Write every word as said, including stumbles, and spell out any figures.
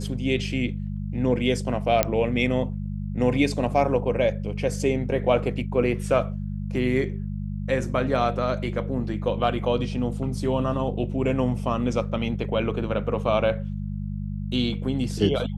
su dieci non riescono a farlo, o almeno non riescono a farlo corretto. C'è sempre qualche piccolezza che è sbagliata e che appunto i co- vari codici non funzionano oppure non fanno esattamente quello che dovrebbero fare. E quindi sì, sì.